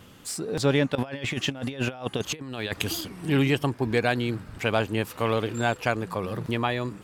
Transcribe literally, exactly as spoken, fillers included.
zorientowania się, czy nadjeżdża auto. Ciemno jak jest. Ludzie są pobierani przeważnie w kolory, na czarny kolor. Nie mają